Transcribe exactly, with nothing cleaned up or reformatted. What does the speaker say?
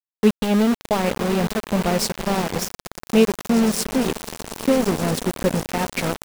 We came in quietly and took them by surprise, made a clean sweep, killed the ones we couldn't capture,